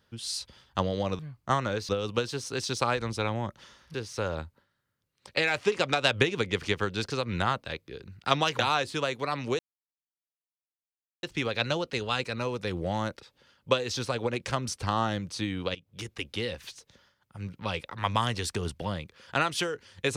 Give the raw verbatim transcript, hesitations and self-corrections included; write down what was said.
I want one of, yeah. I don't know, it's those, but it's just it's just items that I want. Just uh, and I think I'm not that big of a gift giver just because I'm not that good. I'm like guys who like when I'm with with people, like I know what they like, I know what they want, but it's just like when it comes time to like get the gift, I'm like my mind just goes blank, and I'm sure it's.